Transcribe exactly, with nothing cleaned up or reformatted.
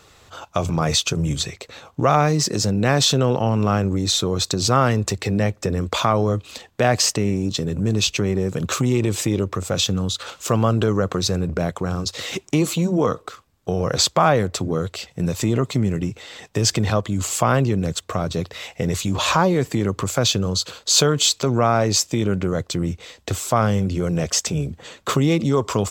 of Maestro Music. Rise is a national online resource designed to connect and empower backstage and administrative and creative theater professionals from underrepresented backgrounds. If you work or aspire to work in the theater community, this can help you find your next project. And if you hire theater professionals, search the Rise Theater Directory to find your next team. Create your profile